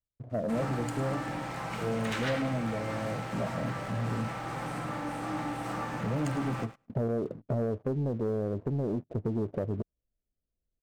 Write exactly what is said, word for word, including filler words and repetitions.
حقيقات ذكية، واللي هو منها ال لأ اسمها إيه؟ اللي هي نتيجة. هو هو الفيلم ب الفيلم إيه الكاتيجوري بتاعته؟